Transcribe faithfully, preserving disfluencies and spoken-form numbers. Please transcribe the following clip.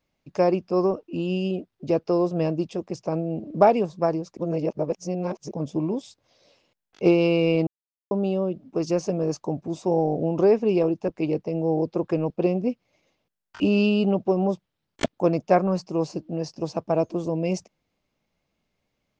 y todo, y ya todos me han dicho que están varios, varios con ella, la vecina con su luz. Eh, mío, pues ya se me descompuso un refri y ahorita que ya tengo otro que no prende y no podemos conectar nuestros, nuestros aparatos domésticos.